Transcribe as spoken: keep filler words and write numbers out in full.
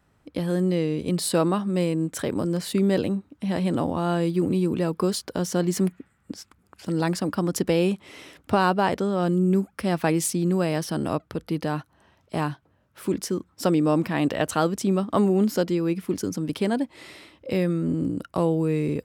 Jeg havde en, øh, en sommer med en tre måneders sygemelding her hen over juni, juli og august, og så ligesom sådan langsomt kommet tilbage på arbejdet, og nu kan jeg faktisk sige, nu er jeg sådan op på det, der er fuldtid, som i MomKind er tredive timer om ugen, så det er jo ikke fuldtid, som vi kender det. Øhm, og, øh,